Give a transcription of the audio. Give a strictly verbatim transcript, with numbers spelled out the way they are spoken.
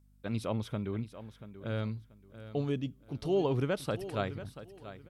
en iets anders gaan doen. Iets anders gaan doen. Um, um, om weer die controle over de wedstrijd te krijgen.